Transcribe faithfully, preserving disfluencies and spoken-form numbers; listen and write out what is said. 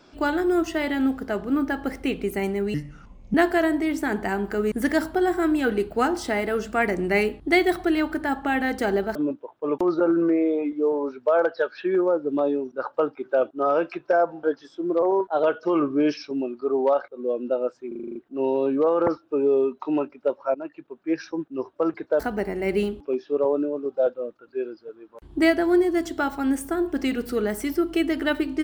لیکوالانو او شاعرانو کتابونو ته پښتې ډیزاینوي. دا کار اندیش ځان ته هم کوي ځکه خپله هم یو لیکوال، شاعر او ژباړن دی. دی د خپل یو کتاب په اړه جالبه په خپل ځل مې یو ژباړه چاپ شوې وه زما یو د خپل کتاب. نو هغه کتاب چې څومره و هغه ټول ویش شو، ملګرو واخلو همدغسې. نو یوه ورځ په کومه کتابخانه کې په پېښ شوم، نو خپل کتاب خبره لري پیسو راونیولو. دا ډېره ډېره جالبه د یادونې ده چې په افغانستان په تېرو څو لسیزو کې د ګرافیک